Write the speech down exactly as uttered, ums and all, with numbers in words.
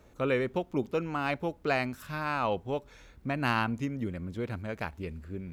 ก็เลยไปพวกปลูกต้นไม้พวกแปลงข้าวพวกแม่น้ำที่อยู่เนี่ยมันช่วยทำให้อากาศเย็นขึ้น